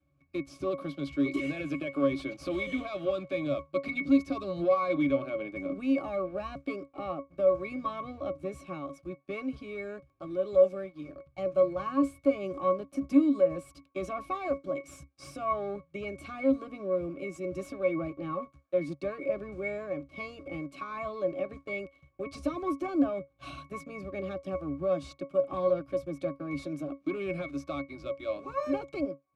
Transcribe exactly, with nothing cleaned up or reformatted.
It's still a Christmas tree, and that is a decoration. So we do have one thing up. But can you please tell them why we don't have anything up? We are wrapping up the remodel of this house. We've been here a little over a year. And the last thing on the to-do list is our fireplace. So the entire living room is in disarray right now. There's dirt everywhere and paint and tile and everything, which is almost done, though. This means we're going to have to have a rush to put all our Christmas decorations up. We don't even have the stockings up, y'all. What? Nothing.